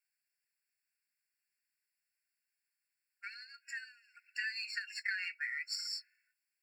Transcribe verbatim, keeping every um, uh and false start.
thirty subscribers.